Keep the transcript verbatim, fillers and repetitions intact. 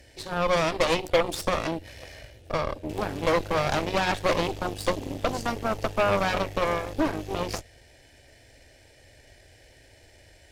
bijeenkomsten en uh, ja, leuke eindejaarsbijeenkomsten. Dat is denk ik wel toch wel waar ik uh, ja, het meest